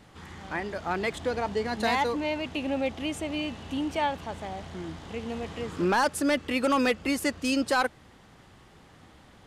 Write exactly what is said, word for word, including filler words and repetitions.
And next अगर आप देखना चाहें तो में भी ट्रिग्नोमेट्री से भी तीन चार था शायद। ट्रिग्नोमेट्री से मैथ्स में ट्रिग्नोमेट्री से तीन चार